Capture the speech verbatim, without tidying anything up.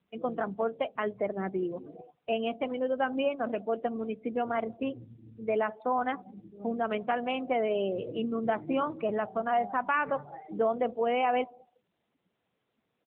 con transporte alternativo. En este minuto también nos reporta el municipio Martí de la zona fundamentalmente de inundación, que es la zona de Zapatos, donde puede haber